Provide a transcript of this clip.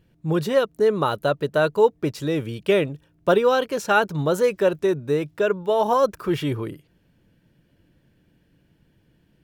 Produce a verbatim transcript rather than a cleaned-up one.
मुझे अपने माता पिता को पिछले वीकेंड परिवार के साथ मज़े करते देख कर बहुत खुशी हुई।